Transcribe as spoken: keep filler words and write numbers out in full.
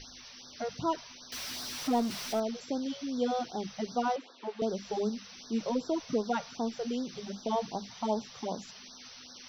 Apart from a listening ear and advice over the phone, we also provide counseling in the form of house calls.